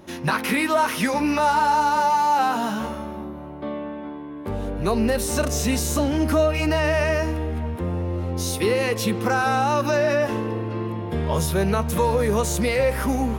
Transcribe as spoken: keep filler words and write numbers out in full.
на крилах юма, но mne v srdci slnko iné svieti práve. Ozvena tvojho smiechu